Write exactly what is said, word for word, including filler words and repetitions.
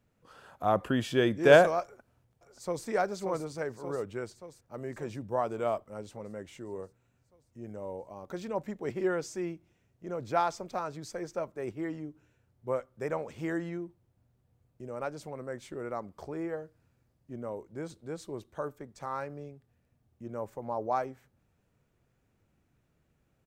I appreciate yeah, that. So, I, so, see, I just so, wanted to say for so, real, just, so, I mean, because you brought it up, and I just want to make sure, you know, because, uh, you know, people hear or see, you know, Josh, sometimes you say stuff, they hear you, but they don't hear you, you know, and I just want to make sure that I'm clear. You know, this, this was perfect timing, you know, for my wife.